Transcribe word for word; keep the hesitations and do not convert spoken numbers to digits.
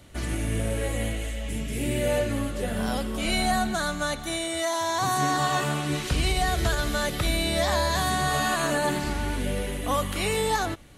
Kia mama kia, kia mama kia, oh kia.